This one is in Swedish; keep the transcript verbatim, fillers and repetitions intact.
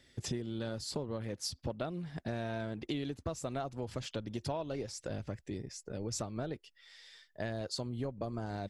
till Sårbarhetspodden. Det är ju lite passande att vår första digitala gäst är faktiskt Wissam Malik, som jobbar med